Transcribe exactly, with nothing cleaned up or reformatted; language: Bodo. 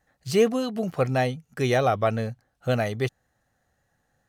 जेबो बुंफोरनाय गैयालाबानो होनाय बेसेन